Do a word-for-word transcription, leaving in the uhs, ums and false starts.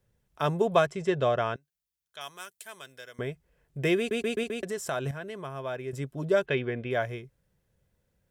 अंबुबाचि जे दौरान कामाख्या मंदर में देवी जे सालियाने माहिवारीअ जी पूॼा कई वेंदी आहे।